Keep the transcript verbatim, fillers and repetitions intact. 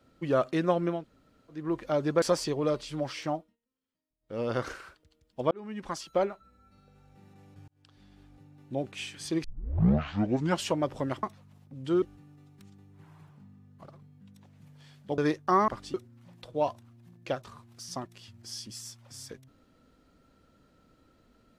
Il y a énormément de débloquer à débloquer. Ça, c'est relativement chiant. Euh... On va aller au menu principal. Donc, sélection. Je vais revenir sur ma première. un, deux. Voilà. Donc, vous avez un, partie deux, trois, quatre, cinq, six, sept.